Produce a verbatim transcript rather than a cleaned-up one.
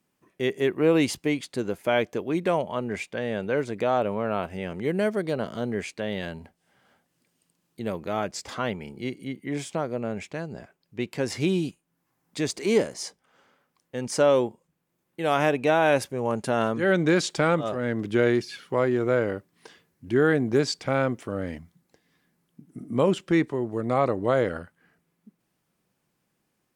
It it really speaks to the fact that we don't understand. There's a God and we're not him. You're never going to understand, you know, God's timing. You, you, you're just not going to understand that because he just is. And so, you know, I had a guy ask me one time. During this time uh, frame, Jace, while you're there, during this time frame, most people were not aware